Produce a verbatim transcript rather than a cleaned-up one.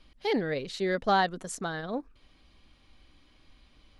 "Henry," she replied with a smile.